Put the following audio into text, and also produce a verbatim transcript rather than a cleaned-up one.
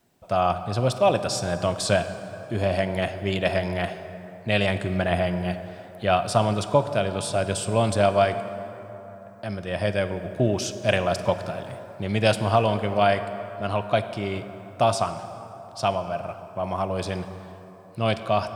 niin sä voisit valita sen, että onko se yhden hengen, viiden hengen, neljänkymmenen hengen. Ja samoin tuossa koktailitussa, että jos sulla on siellä vaikka, en mä tiedä, heitä joku kuusi erilaista koktailia, niin mitä jos mä haluankin vaikka, mä en halua kaikkia tasan saman verran, vaan mä haluaisin noit kahta